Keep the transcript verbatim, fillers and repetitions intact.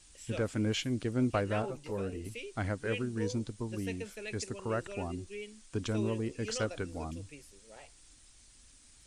the definition given by that authority, I have every reason to believe, is the correct one, the generally accepted one.